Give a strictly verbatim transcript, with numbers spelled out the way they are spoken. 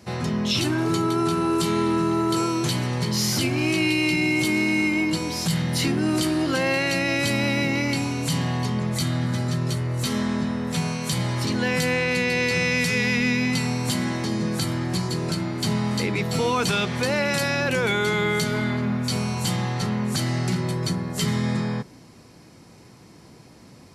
For the better.